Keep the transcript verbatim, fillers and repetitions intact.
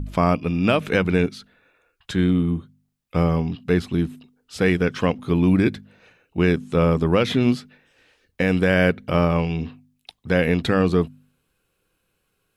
find enough evidence to um, basically say that Trump colluded with uh, the Russians, and that um, that in terms of